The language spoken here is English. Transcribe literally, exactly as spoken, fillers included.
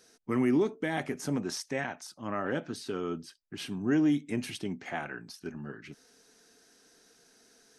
When we look back at some of the stats on our episodes, there's some really interesting patterns that emerge.